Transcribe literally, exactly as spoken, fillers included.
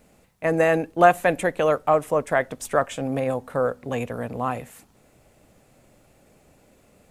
And then left ventricular outflow tract obstruction may occur later in life.